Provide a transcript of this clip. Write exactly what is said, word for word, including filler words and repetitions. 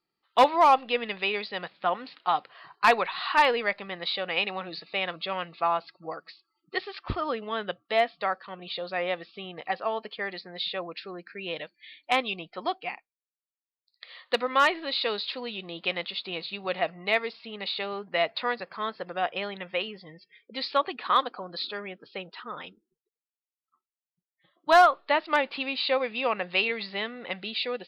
Overall, I'm giving Invader Zim a thumbs up. I would highly recommend the show to anyone who's a fan of Jon Vosk's works. This is clearly one of the best dark comedy shows I have ever seen, as all the characters in the show were truly creative and unique to look at. The premise of the show is truly unique and interesting, as you would have never seen a show that turns a concept about alien invasions into something comical and disturbing at the same time. Well, that's my T V show review on Invader Zim, and be sure to